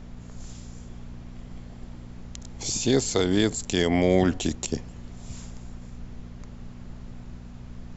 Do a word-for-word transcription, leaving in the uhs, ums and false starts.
все советские мультики